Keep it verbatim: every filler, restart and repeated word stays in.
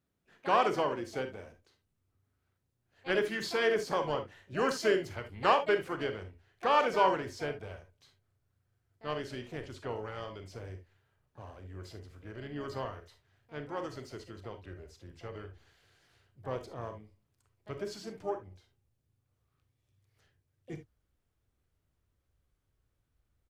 God has already said that. And if you say to someone, your sins have not been forgiven, God has already said that. Obviously, you can't just go around and say, ah, oh, your sins are forgiven and yours aren't. And brothers and sisters, don't do this to each other. But, um, but this is important.